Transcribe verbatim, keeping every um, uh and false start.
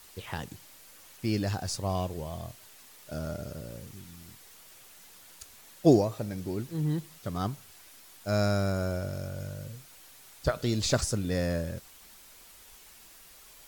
لحالي، في لها أسرار و آه قوة خلنا نقول. م- تمام. آه تعطي الشخص اللي